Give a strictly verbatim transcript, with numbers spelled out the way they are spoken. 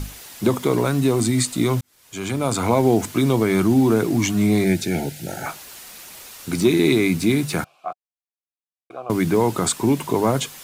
Doktor Lendl zistil, že žena s hlavou v plynovej rúre už nie je tehotná. Kde je jej dieťa? Nový dôkaz Krutkovač